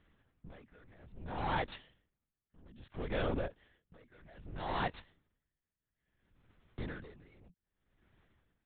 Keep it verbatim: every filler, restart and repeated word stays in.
Micro has not. Let me just click out of that. Micro has not entered in the